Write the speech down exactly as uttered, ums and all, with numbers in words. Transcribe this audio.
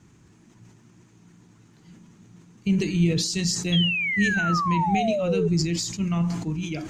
In the years since then, he has made many other visits to North Korea.